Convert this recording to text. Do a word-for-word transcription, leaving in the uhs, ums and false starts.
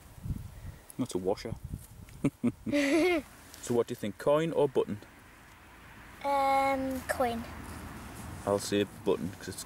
That's a washer. So what do you think, coin or button? Um, coin. I'll say button because it's